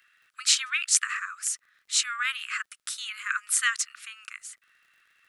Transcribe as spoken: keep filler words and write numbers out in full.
When she reached the house, she already had the key in her uncertain fingers.